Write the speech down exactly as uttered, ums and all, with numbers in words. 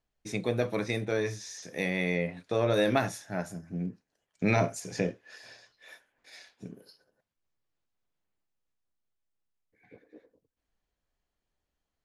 y cincuenta por ciento es eh, todo lo demás. Ah, no, sí, sí.